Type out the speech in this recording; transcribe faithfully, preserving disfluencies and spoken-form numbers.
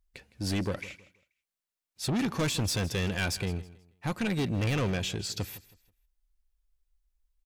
ZBrush. So we had a question sent in asking, how can I get nano meshes to f